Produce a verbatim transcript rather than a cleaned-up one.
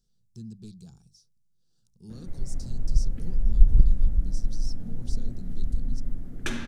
than the big guys. Locals tend to support local and local businesses more so than big companies.